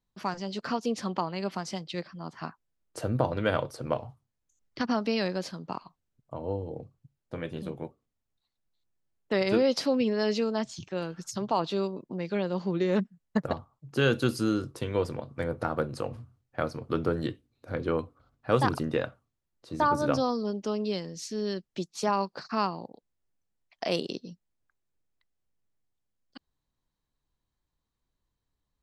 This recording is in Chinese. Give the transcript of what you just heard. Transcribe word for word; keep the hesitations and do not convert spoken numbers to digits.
方向，就靠近城堡那个方向，你就会看到它。城堡那边还有城堡？它旁边有一个城堡。哦，都没听说过。嗯、对，因为出名的就那几个城堡，就每个人都忽略了。啊，这就是听过什么那个大笨钟，还有什么伦敦眼，还有就还有什么景点啊？其实不知道。大笨钟、伦敦眼是比较靠，诶。